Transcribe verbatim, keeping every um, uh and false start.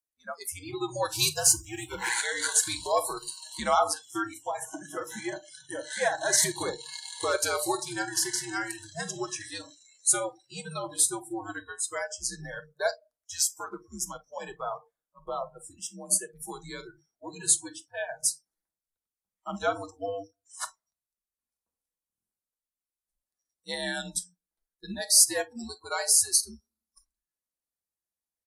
You know, if you need a little more heat, that's the beauty of a big variable speed buffer. You know, I was at thirty-five hundred R P M. Yeah, yeah, that's too quick. But uh, fourteen hundred, sixteen hundred, it depends on what you're doing. So even though there's still four hundred hertz scratches in there, that just further proves my point about, about finishing one step before the other. We're going to switch pads. I'm done with wool. And the next step in the liquid ice system